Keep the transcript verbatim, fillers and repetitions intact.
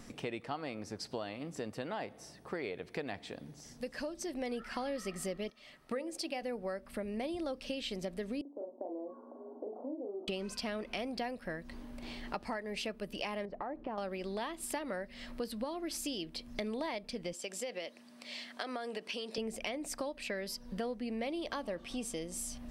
Kitty Cummings explains in tonight's Creative Connections. The Coats of Many Colors exhibit brings together work from many locations of the Resource Center, including Jamestown and Dunkirk. A partnership with the Adams Art Gallery last summer was well received and led to this exhibit. Among the paintings and sculptures, there will be many other pieces.